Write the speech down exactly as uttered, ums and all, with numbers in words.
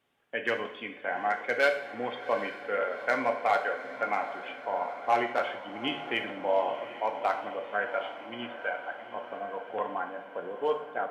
egy adott szintre emelkedett. Most, amit tegnap tárgyalt a szenátus, a szállításügyi minisztériumban adták meg a szállításügyi miniszternek, adta meg a kormány ezt a jogot.